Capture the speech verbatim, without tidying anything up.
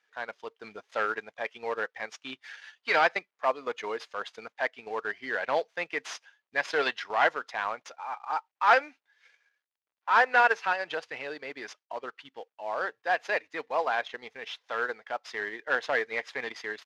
kind of flipped him to third in the pecking order at Penske. You know, I think probably LaJoie's first in the pecking order here. I don't think it's necessarily driver talent. I, I, I'm I'm not as high on Justin Haley maybe as other people are. That said, he did well last year. I mean, he finished third in the Cup Series, or sorry, in the Xfinity Series,